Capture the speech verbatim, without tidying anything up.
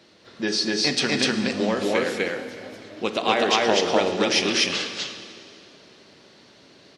this, this intermittent, intermittent warfare, warfare, what the what Irish, Irish call revolution. revolution.